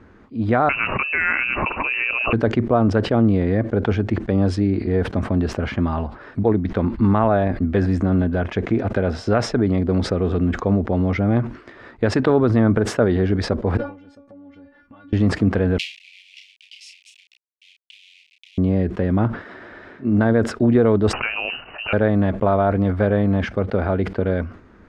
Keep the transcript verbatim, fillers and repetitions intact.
Ja... Taký plán zatiaľ nie je, pretože tých peňazí je v tom fonde strašne málo. Boli by to malé, bezvýznamné darčeky a teraz zase by niekto musel rozhodnúť, komu pomôžeme. Ja si to vôbec neviem predstaviť, že by sa povedal, že sa pomôže mládežníckym trénerom. Nie je téma. Najviac úderov dostali verejné plavárne, verejné športové haly, ktoré